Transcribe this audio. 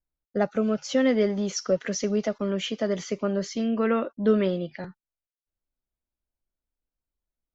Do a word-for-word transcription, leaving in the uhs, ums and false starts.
La promozione del disco è proseguita con l'uscita del secondo singolo "Domenica".